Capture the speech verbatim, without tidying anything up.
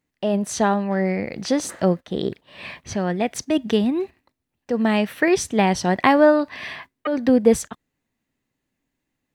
and some were just okay. So let's begin to my first lesson. I will will do this